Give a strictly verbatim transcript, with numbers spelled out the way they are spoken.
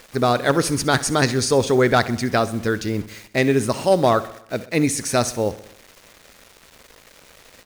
about ever since Maximize Your Social way back in two thousand thirteen, and it is the hallmark of any successful